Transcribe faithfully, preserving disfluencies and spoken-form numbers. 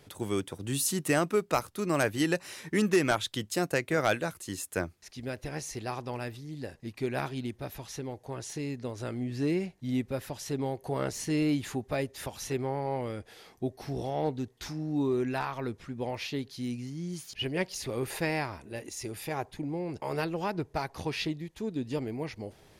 Trouvée autour du site et un peu partout dans la ville, une démarche qui tient à cœur à l'artiste. Ce qui m'intéresse, c'est l'art dans la ville et que l'art, il n'est pas forcément coincé dans un musée, il n'est pas forcément coincé, il faut pas être forcément euh, au courant de tout euh, l'art le plus branché qui existe. J'aime bien qu'il soit offert, c'est offert à tout le monde. On a le droit de pas accrocher du tout, de dire mais moi je m'en